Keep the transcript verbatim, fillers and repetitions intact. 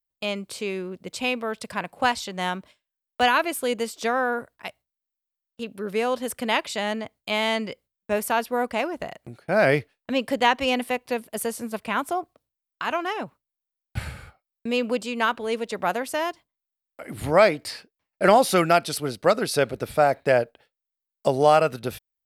into the chambers to kind of question them. But obviously this juror, I, he revealed his connection and both sides were okay with it. Okay. I mean, could that be ineffective assistance of counsel? I don't know. I mean, would you not believe what your brother said? Right. And also not just what his brother said, but the fact that a lot of the def-